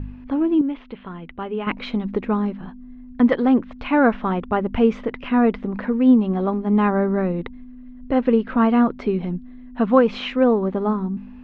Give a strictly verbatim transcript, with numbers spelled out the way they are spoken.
Thoroughly mystified by the action of the driver, and at length terrified by the pace that carried them careening along the narrow road, Beverly cried out to him, her voice shrill with alarm.